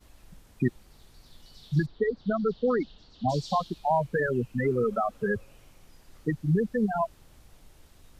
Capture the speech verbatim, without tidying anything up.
Mistake number three. And I was talking off air with Naylor about this. It's missing out